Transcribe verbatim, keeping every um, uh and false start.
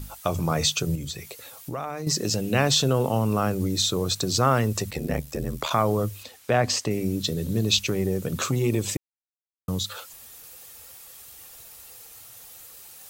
of Maestro Music. Rise is a national online resource designed to connect and empower backstage and administrative and creative professionals